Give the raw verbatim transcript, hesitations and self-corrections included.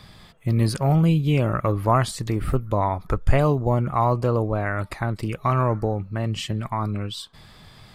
In his only year of varsity football, Papale won All-Delaware County Honorable Mention honors.